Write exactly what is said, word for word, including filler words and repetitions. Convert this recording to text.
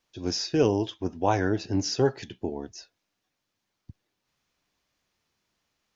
It was filled with wires and circuit boards.